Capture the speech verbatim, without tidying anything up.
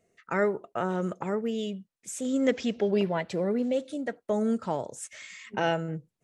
Are, um, are we seeing the people we want to? Are we making the phone calls? Um,